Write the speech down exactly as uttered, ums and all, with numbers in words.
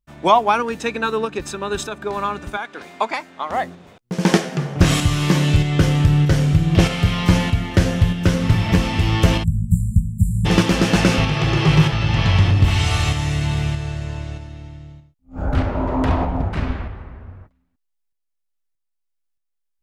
Well, why don't we take another look at some other stuff going on at the factory? Okay, all right.